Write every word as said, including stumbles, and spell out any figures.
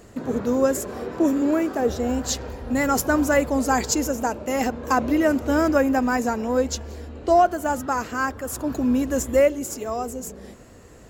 Por duas, por muita gente, né? Nós estamos aí com os artistas da terra, abrilhantando ainda mais a noite, todas as barracas com comidas deliciosas.